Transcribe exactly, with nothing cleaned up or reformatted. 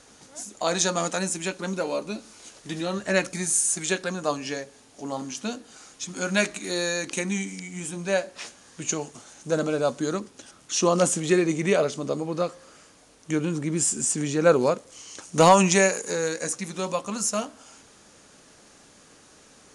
Ayrıca Mehmet Ali'nin sivilce kremi de vardı. Dünyanın en etkili sivilce kremi de daha önce kullanılmıştı. Şimdi örnek e, kendi yüzümde birçok denemeler yapıyorum. Şu anda sivilceyle ilgili araştırmalarımda burada gördüğünüz gibi sivilceler var. Daha önce e, eski videoya bakılırsa